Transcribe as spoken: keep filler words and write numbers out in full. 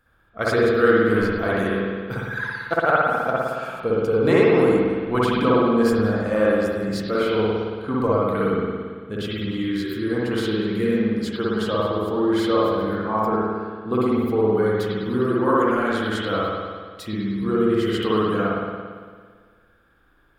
I say at the very beginning, I did. But uh, namely, what you don't miss in that ad is the special coupon code that you can use if you're interested in getting the Scrivener software for yourself. If you're an author looking for a way to really organize your stuff, to really get your story down.